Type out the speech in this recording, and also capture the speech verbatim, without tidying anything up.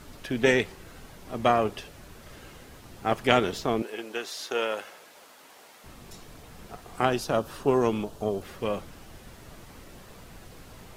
today about Afghanistan in this uh, I S A F forum of uh,